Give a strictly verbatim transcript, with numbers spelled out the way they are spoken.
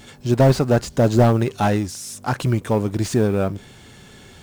že dajú sa dať touchdowny aj s akýmikoľvek receiverami.